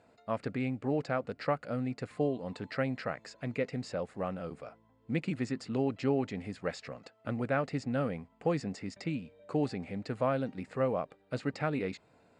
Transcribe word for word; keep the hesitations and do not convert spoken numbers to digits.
after being brought out the truck only to fall onto train tracks and get himself run over. Mickey visits Lord George in his restaurant, and without his knowing, poisons his tea, causing him to violently throw up, as retaliation.